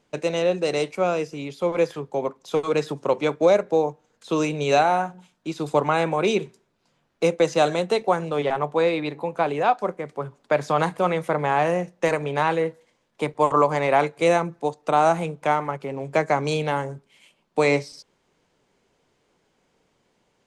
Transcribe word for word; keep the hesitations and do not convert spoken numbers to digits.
tener el derecho a decidir sobre su, sobre su propio cuerpo, su dignidad y su forma de morir, especialmente cuando ya no puede vivir con calidad, porque pues, personas con enfermedades terminales que por lo general quedan postradas en cama, que nunca caminan, pues